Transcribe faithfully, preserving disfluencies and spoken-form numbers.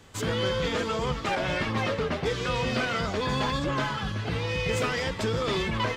Stepping in on time, it don't matter who, it's all you do.